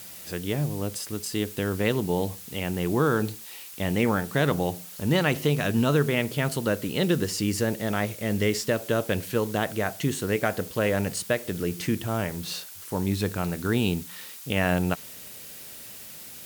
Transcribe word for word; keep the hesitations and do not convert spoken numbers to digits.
I said, yeah, well, let's let's see if they're available. And they were, and they were incredible. And then I think another band canceled at the end of the season, and I and they stepped up and filled that gap too. So they got to play unexpectedly two times for Music on the Green. And